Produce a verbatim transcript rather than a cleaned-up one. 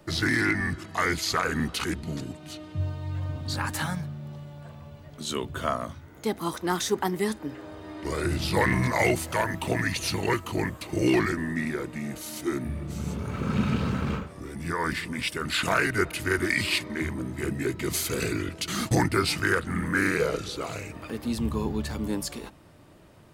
Seelen als sein Tribut. Satan? Sokar. Der braucht Nachschub an Wirten. Bei Sonnenaufgang komme ich zurück und hole mir die fünf. Wenn ihr euch nicht entscheidet, werde ich nehmen, wer mir gefällt. Und es werden mehr sein. Bei diesem Goa'uld haben wir uns geirrt.